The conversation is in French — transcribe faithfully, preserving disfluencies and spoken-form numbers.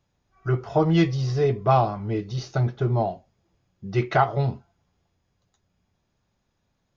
Le premier disait bas mais distinctement: — Des carons!